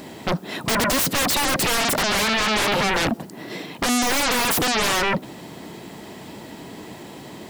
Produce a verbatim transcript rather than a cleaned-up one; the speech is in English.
where the dispatcher returns a nine one one hang-up. In many ways, in one,